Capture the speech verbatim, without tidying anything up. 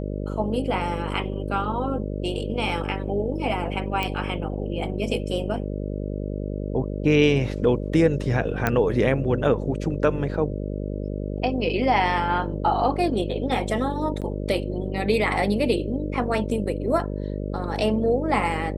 Không biết là anh có địa điểm nào ăn uống hay là tham quan ở Hà Nội thì anh giới thiệu cho em với. Ok, đầu tiên thì ở Hà Nội thì em muốn ở khu trung tâm hay không? Em nghĩ là ở cái địa điểm nào cho nó thuận tiện đi lại ở những cái điểm tham quan tiêu biểu á. Ờ, em muốn là